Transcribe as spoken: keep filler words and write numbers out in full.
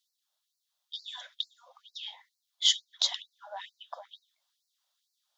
این حرف دروغ میگه. شما چرا باور میکنید؟